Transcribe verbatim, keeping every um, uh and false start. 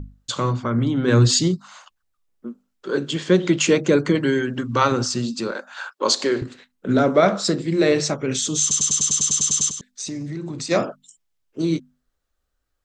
seras en famille, mais aussi euh, du fait que tu es quelqu'un de, de balancé, je dirais. Parce que là-bas, cette ville-là, elle s'appelle Sosso. C'est une ville côtière. Et